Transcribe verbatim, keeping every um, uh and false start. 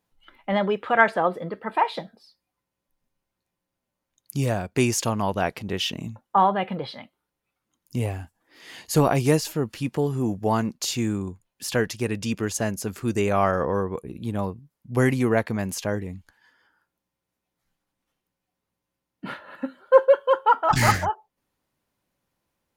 And then we put ourselves into professions. Yeah, based on all that conditioning. All that conditioning. Yeah. So I guess for people who want to start to get a deeper sense of who they are, or, you know, where do you recommend starting?